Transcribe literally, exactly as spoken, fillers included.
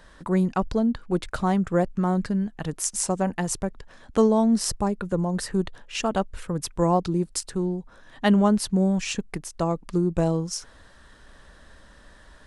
green upland which climbed Red Mountain at its southern aspect, the long spike of the monk's hood shot up from its broad-leaved stool, and once more shook its dark blue bells.